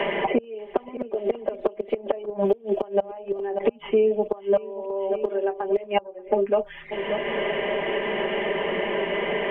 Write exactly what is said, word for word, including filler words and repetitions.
Sí, estamos muy contentos porque siempre hay un boom cuando hay una crisis o cuando ocurre la pandemia, por ejemplo.